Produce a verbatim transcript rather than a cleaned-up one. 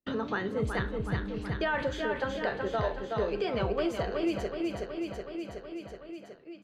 的环境下，第二就是当你感觉到有一点点危险了，预警预警预警预警预警预警预警。